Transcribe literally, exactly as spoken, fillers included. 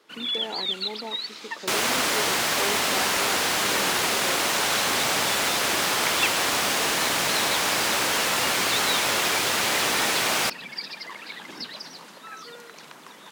Über eine monatliche